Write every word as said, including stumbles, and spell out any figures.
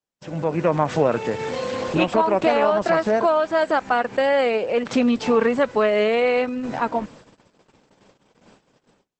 Un poquito más fuerte. ¿Y con qué otras cosas, aparte del chimichurri, se puede acompañar?